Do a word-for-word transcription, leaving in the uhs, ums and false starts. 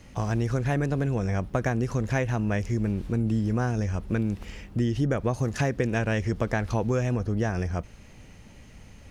อ๋ออันนี้คนไข้ไม่ต้องเป็นห่วงเลยครับประกันที่คนไข้ทำไว้คือมันมันดีมากเลยครับมันดีที่แบบว่าคนไข้เป็นอะไรคือประกัน cover ให้หมดทุกอย่างเลยครับ